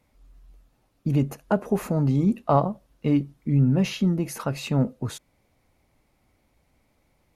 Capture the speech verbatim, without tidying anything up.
Il est approfondi à et une machine d'extraction au sol.